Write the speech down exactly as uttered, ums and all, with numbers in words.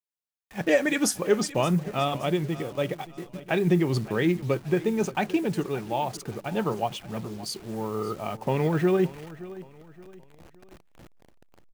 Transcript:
Yeah, I mean, it was it was fun. Um, I didn't think it like I, I didn't think it was great, but the thing is, I came into it really lost because I never watched Rebels or uh, Clone Wars really.